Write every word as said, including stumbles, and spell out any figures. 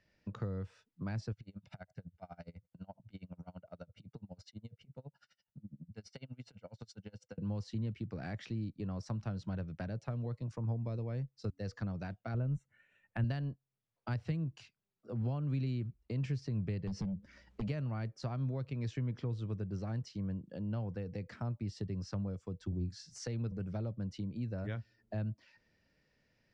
curve massively impacted by not being around other people, more senior people. The same research also suggests that more senior people actually, you know, sometimes might have a better time working from home, by the way. So there's kind of that balance. And then I think one really interesting bit is, um, again, right, so I'm working extremely closely with the design team, and, and no, they, they can't be sitting somewhere for two weeks. Same with the development team either. Yeah. Um,